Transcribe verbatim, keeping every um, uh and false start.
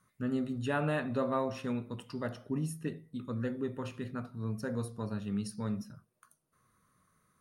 Na niewidziane dawał się odczuwać kulisty i odległy pośpiech nadchodzącego zpoza ziemi słońca.